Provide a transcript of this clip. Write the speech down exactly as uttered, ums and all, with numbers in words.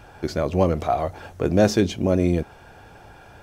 Now it's woman power, but message, money,